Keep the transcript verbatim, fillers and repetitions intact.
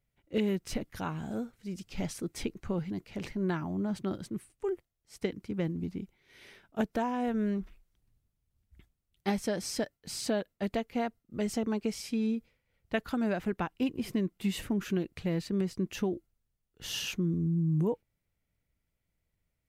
øh, til at græde, fordi de kastede ting på hende og kaldte hende navne og sådan noget. Sådan fuldstændig vanvittigt. Og der, øh, altså, så, så der kan, altså, man kan sige, der kom jeg i hvert fald bare ind i sådan en dysfunktionel klasse med sådan to små